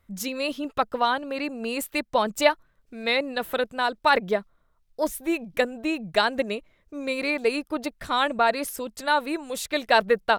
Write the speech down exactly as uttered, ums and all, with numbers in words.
ਜਿਵੇਂ ਹੀ ਪਕਵਾਨ ਮੇਰੇ ਮੇਜ਼ 'ਤੇ ਪਹੁੰਚਿਆ, ਮੈਂ ਨਫ਼ਰਤ ਨਾਲ ਭਰ ਗਿਆ। ਉਸ ਦੀ ਗੰਦੀ ਗੰਧ ਨੇ ਮੇਰੇ ਲਈ ਕੁੱਝ ਖਾਣ ਬਾਰੇ ਸੋਚਣਾ ਵੀ ਮੁਸ਼ਕਲ ਕਰ ਦਿੱਤਾ।